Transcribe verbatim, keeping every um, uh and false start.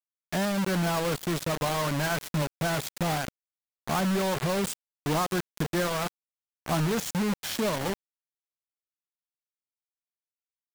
and analysis of our national pastime. I'm your host, Robert Federa. On this week's show,